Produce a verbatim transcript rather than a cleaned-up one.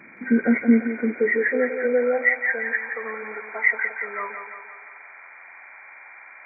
The estimated composition is similar to strings following the passage of the law.